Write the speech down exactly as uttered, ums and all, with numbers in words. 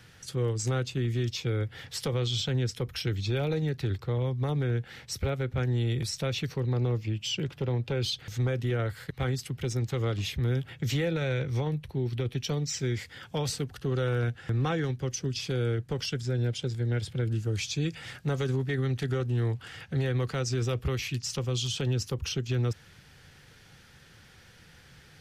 Znacie i wiecie Stowarzyszenie Stop Krzywdzie, ale nie tylko. Mamy sprawę pani Stasi Furmanowicz, którą też w mediach państwu prezentowaliśmy. Wiele wątków dotyczących osób, które mają poczucie pokrzywdzenia przez wymiar sprawiedliwości. Nawet w ubiegłym tygodniu miałem okazję zaprosić Stowarzyszenie Stop Krzywdzie na